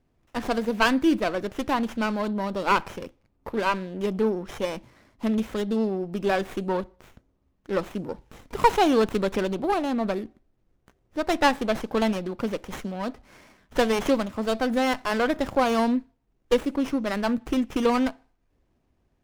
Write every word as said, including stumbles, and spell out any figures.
עכשיו אז הבנתי את זה, אבל זה פשוט היה נשמע מאוד מאוד רע כשכולם ידעו שהם נפרדו בגלל סיבות לא סיבות. אני חושב שהיו עוד סיבות שלא דיברו עליהם, אבל זאת הייתה הסיבה שכולם ידעו כזה כשמות. עכשיו שוב, אני חוזרת על זה, אני לא יודעת איך הוא היום, יש סיכוי שהוא בן אדם טיל טילון